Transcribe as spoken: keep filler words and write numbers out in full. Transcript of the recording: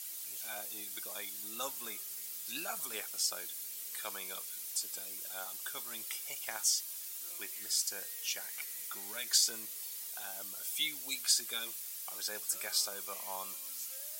Uh, we've got a lovely, lovely episode coming up today. Uh, I'm covering Kick-Ass with Mister Jack Gregson. Um, a few weeks ago, I was able to guest over on